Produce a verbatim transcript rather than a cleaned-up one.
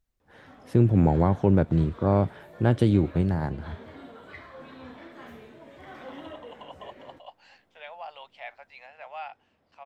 ซึ่งผมมองว่าคนแบบนี้ก็น่าจะอยู่ไม่นานครับแสดงว่าวาโลแคนเขาจริงนะแสดงว่าเขา